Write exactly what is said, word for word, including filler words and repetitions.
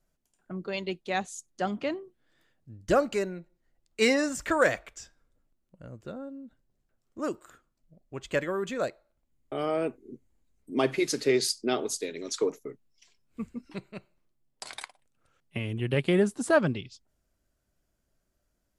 I'm going to guess Duncan. Duncan is correct. Well done. Luke, which category would you like? Uh, my pizza taste notwithstanding. Let's go with food. And your decade is the seventies.